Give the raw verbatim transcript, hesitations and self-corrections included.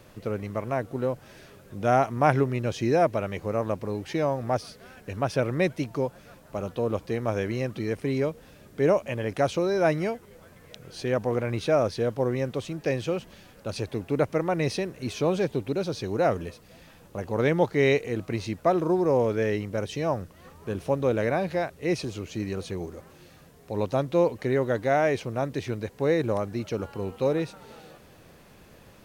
Dentro del invernáculo da más luminosidad para mejorar la producción, más, es más hermético para todos los temas de viento y de frío, pero en el caso de daño, sea por granizada, sea por vientos intensos, las estructuras permanecen y son estructuras asegurables. Recordemos que el principal rubro de inversión del Fondo de la Granja es el subsidio al seguro. Por lo tanto, creo que acá es un antes y un después, lo han dicho los productores.